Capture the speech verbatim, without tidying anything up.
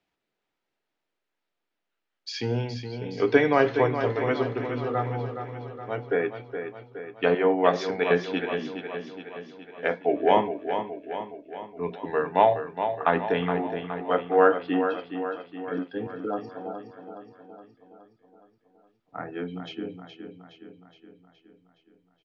Sim, sim. Eu tenho no iPhone também, mas eu prefiro jogar no, no iPad. E aí eu assinei aquele Apple One, junto com o meu irmão. Aí tem o, o Apple Arcade. Aí tem que dar. Aí a gente.